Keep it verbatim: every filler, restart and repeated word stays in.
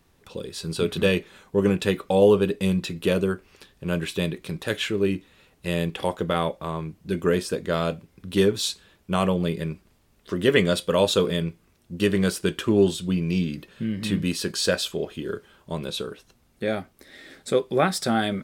place. And so today we're going to take all of it in together and understand it contextually and talk about um, the grace that God gives, not only in forgiving us, but also in giving us the tools we need mm-hmm. to be successful here on this earth. Yeah. So last time